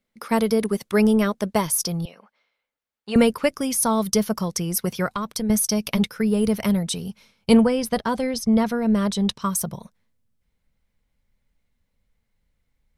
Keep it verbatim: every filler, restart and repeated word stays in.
credited with bringing out the best in you. You may quickly solve difficulties with your optimistic and creative energy in ways that others never imagined possible.